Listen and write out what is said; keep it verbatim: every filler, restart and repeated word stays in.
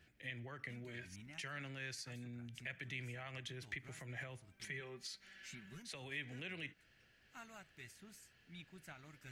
and working with journalists and epidemiologists, people from the health fields. So it literally